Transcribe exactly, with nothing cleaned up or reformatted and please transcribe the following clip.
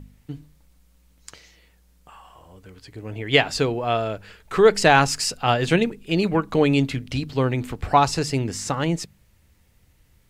Oh, there was a good one here. Yeah, so uh, Kurux asks, uh, is there any, any work going into deep learning for processing the science